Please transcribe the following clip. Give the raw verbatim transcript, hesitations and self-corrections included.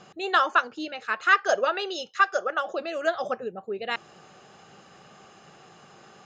นี่น้องฟังพี่ไหมคะถ้าเกิดว่าไม่มีถ้าเกิดว่าน้องคุยไม่รู้เรื่องเอาคนอื่นมาคุยก็ได้